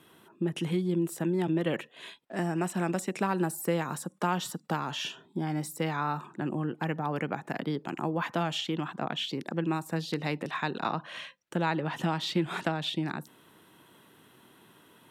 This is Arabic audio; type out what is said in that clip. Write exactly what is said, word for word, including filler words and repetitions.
مثل هي بنسميها ميرور. آه مثلا بس يطلع لنا الساعة ستة عشر ستة عشر، يعني الساعة لنقول أربعة وربع تقريبا، أو واحد وعشرين واحد وعشرين. قبل ما أسجل هيدي الحلقة طلع لي واحد وعشرين واحد وعشرين عز.